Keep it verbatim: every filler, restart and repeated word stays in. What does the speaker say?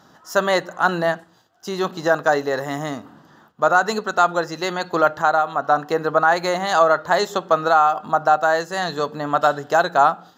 समेत अन्य चीज़ों की जानकारी ले रहे हैं। बता दें कि प्रतापगढ़ जिले में कुल अठारह मतदान केंद्र बनाए गए हैं और अट्ठाईस सौ पंद्रह मतदाता ऐसे हैं जो अपने मताधिकार का